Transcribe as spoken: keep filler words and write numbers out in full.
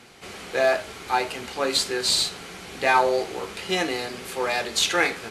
that I can place this dowel or pin in for added strength.